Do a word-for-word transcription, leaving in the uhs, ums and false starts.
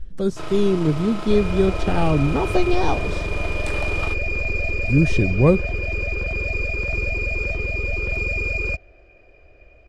Esteem if you give your child nothing else. You should work